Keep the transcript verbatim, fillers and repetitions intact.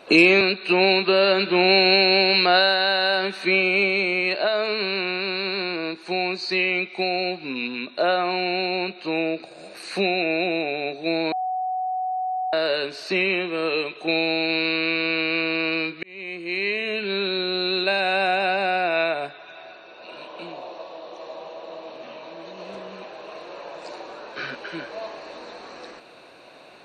إن تبدوا ما في أنفسكم أو تخفوه يحاسبكم به الله